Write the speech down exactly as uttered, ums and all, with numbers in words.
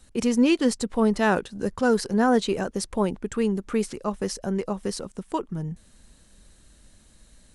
It is needless to point out the close analogy at this point between the priestly office and the office of the footman.